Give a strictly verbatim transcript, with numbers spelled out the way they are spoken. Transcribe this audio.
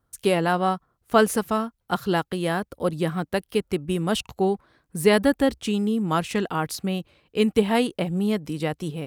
اس کے علاوہ فلسفہ، اخلاقیات اور یہاں تک کہ طبی مشق کو زیادہ تر چینی مارشل آرٹس میں انتہائی اہمیت دی جاتی ہے۔